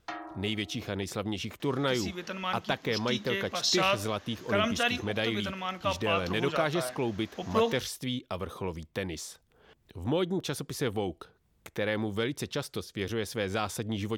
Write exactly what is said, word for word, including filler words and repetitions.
největších a nejslavnějších turnajů a také majitelka čtyř zlatých olympijských medailí, již déle nedokáže skloubit mateřství a vrcholový tenis. V módním časopise Vogue, kterému velice často svěřuje své zásadní životní